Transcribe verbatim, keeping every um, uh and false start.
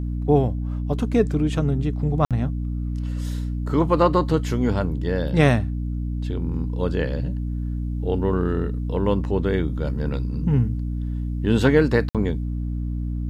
오, 어떻게 들으셨는지 궁금하네요. 그것보다도 더 중요한 게 예. 지금 어제 오늘 언론 보도에 의하면은 음. 윤석열 대통령